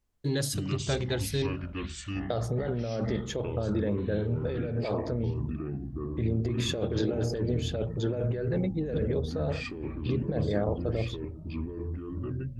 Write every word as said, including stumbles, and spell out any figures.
Ne Ne sıklıkta sıklıkta gidersin? gidersin? Aslında nadir, çok nadiren giderim. Öyle baktım bilindik şarkıcılar, sevdiğim şarkıcılar geldi mi giderim. Yoksa gitmem ya o kadar. Şarkıcılar geldi mi?